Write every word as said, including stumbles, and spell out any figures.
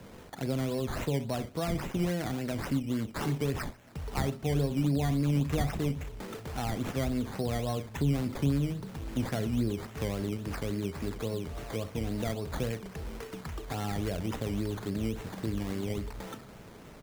I'm gonna go sort by price here, and I can see the cheapest iPolo V one Mini Classic uh, is running for about two nineteen. These are used, probably. These are used. Let's go, go ahead and double check. Uh, yeah, these are used. The news is still ninety-eight.